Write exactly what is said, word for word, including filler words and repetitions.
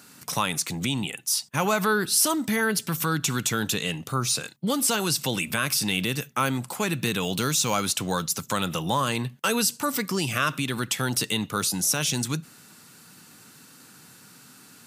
client's convenience. However, some parents preferred to return to in-person. Once I was fully vaccinated, I'm quite a bit older, so I was towards the front of the line, I was perfectly happy to return to in-person sessions with